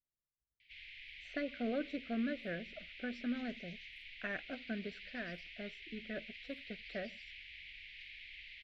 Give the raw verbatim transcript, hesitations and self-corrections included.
Psychological measures of personality are often described as either objective tests